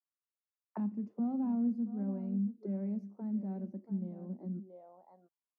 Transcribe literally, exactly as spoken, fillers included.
After twelve hours of rowing, Darius climbed out of the canoe and